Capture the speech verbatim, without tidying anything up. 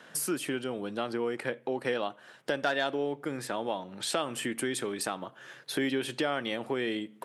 四区的这种文章就 OK OK 了，但大家都更想往上去追求一下嘛，所以就是第二年会